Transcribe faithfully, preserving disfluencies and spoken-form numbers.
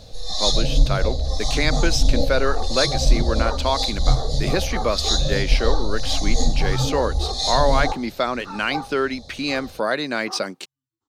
published, titled The Campus Confederate Legacy We're Not Talking About. The history buffs for today's show were Rick Sweet and Jay Swords. R O I can be found at nine thirty p.m. Friday nights on